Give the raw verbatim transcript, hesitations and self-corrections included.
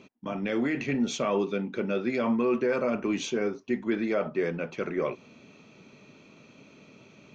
Mae newid hinsawdd yn cynyddu amlder a dwysedd digwyddiadau naturiol.